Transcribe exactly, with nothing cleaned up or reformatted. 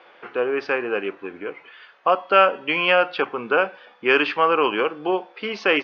vesaireler yapılabiliyor. Hatta dünya çapında yarışmalar oluyor. Bu pi sayısı